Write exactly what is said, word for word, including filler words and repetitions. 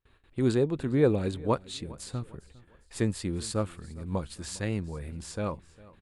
He was able to realize what she had suffered, since he was suffering in much the same way himself.